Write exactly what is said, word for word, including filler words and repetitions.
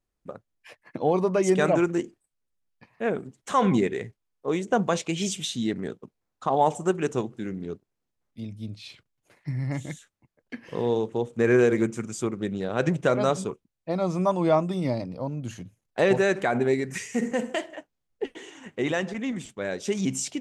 Bak, Orada da yenir ama. İskenderun'da evet, tam yeri. O yüzden başka hiçbir şey yemiyordum. Kahvaltıda bile tavuk dürüm. İlginç. Of of, nerelere götürdü soru beni ya. Hadi bir tane daha sor. En azından uyandın yani. Onu düşün. Evet O- evet, kendime getir. Eğlenceliymiş bayağı. Şey, yetişkin